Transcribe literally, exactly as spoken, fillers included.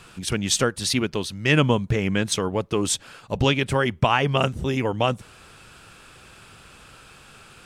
when you start to see what those minimum payments or what those obligatory bi-monthly or month